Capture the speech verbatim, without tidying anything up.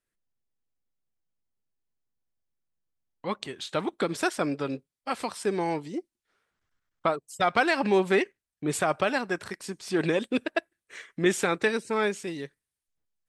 Ok, je t'avoue que comme ça, ça me donne pas forcément envie. Enfin, ça a pas l'air mauvais, mais ça a pas l'air d'être exceptionnel. Mais c'est intéressant à essayer.